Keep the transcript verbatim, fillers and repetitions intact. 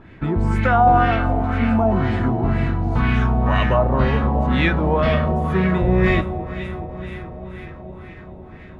И встал молюсь, побороть едва сумею.